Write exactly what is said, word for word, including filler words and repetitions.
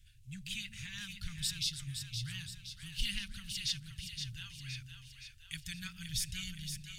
You can't have conversations with rap. You can't have conversations with people about rap if they're not understanding